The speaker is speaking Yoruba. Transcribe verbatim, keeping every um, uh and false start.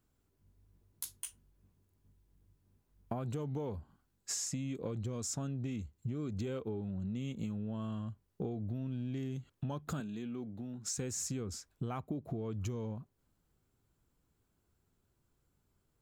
Ọjọ́bọ̀ sí ọjọ́ Sunday yóò jẹ́ oòrùn ní ìwọ̀n ogún lé mọ́kànlélógún Celsius lákòókò ọjọ́